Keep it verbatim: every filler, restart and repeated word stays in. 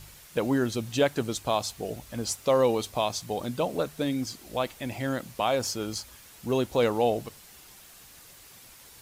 that we are as objective as possible and as thorough as possible, and don't let things like inherent biases really play a role.